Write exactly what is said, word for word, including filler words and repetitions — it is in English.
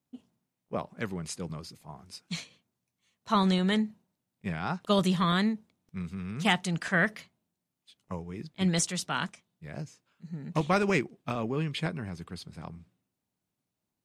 Well, everyone still knows the Fonz. Paul Newman. Yeah. Goldie Hawn. Mm-hmm. Captain Kirk. Always. And Mister Spock. Yes. Mm-hmm. Oh, by the way, uh, William Shatner has a Christmas album.